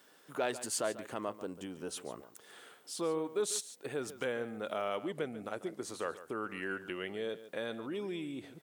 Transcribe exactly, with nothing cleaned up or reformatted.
you guys decide to come up and do this one? So this has been, uh, we've been, I think this is our third year doing it, and really